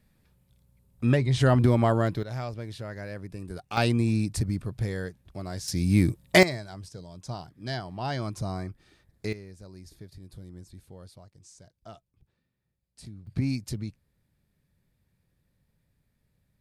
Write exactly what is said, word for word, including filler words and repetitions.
making sure I'm doing my run through the house, making sure I got everything that I need to be prepared when I see you. And I'm still on time. Now, my on time is at least fifteen to twenty minutes before so I can set up to be to be